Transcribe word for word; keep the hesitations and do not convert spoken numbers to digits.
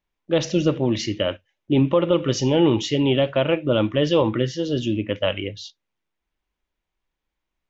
Gastos de publicitat: l'import del present anunci anirà a càrrec de l'empresa o empreses adjudicatàries.